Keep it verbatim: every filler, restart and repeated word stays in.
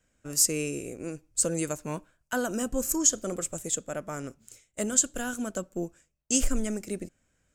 στον ίδιο βαθμό, αλλά με αποθούσε από το να προσπαθήσω παραπάνω. Ενώ σε πράγματα που είχα μια μικρή επιτυχία,